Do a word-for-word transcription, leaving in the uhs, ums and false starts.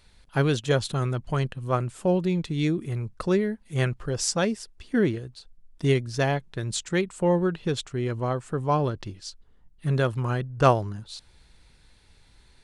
I was just on the point of unfolding to you in clear and precise periods the exact and straightforward history of our frivolities and of my dullness.